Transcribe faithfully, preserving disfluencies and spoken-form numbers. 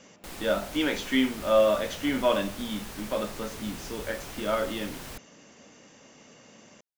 Yeah, Team Extreme, uh, Extreme without an E, without the first E, so X T R E M E.